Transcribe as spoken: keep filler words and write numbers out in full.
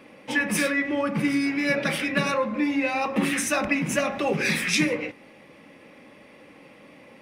Že celý môj tým je taký národný a bude sa byť za to, že